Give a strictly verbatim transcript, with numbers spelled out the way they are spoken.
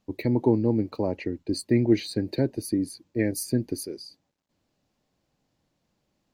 A chemical nomenclature distinguishes synthesis and synthesis.